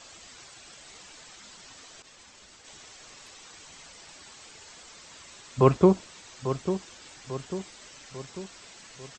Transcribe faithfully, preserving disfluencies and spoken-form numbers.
بورتو بورتو بورتو بورتو بورتو